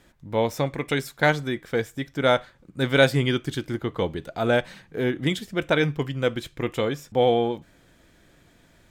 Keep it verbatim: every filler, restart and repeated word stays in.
bo są pro-choice w każdej kwestii, która najwyraźniej nie dotyczy tylko kobiet, ale y, większość libertarian powinna być pro-choice, bo